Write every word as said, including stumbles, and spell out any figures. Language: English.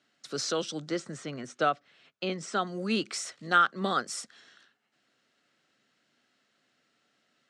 for social distancing and stuff in some weeks, not months.